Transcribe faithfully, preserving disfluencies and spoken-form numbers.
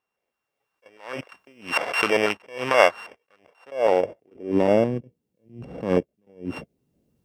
The night sea suddenly came up and fell with a loud and sharp noise.